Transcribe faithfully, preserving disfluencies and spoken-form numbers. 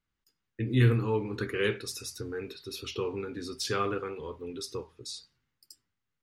In ihren Augen untergräbt das Testament des Verstorbenen die soziale Rangordnung des Dorfes.